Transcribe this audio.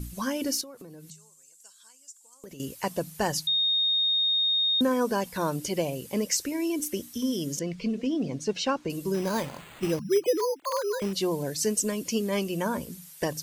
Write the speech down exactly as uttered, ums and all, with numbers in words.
Wide assortment of jewelry of the highest quality at the best. Blue Nile dot com today and experience the ease and convenience of shopping Blue Nile, the original online jeweler since nineteen ninety-nine. That's